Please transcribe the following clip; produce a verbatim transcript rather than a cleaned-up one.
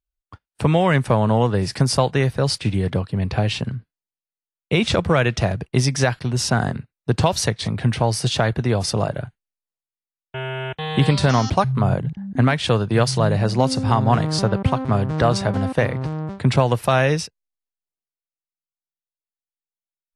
For more info on all of these, consult the F L Studio documentation. Each operator tab is exactly the same. The top section controls the shape of the oscillator. You can turn on plucked mode and make sure that the oscillator has lots of harmonics so that plucked mode does have an effect. Control the phase